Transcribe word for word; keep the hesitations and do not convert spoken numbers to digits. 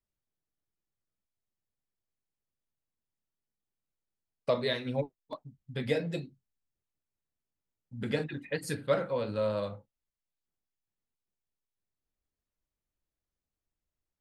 طب يعني هو بجد بجد بتحس بفرق ولا؟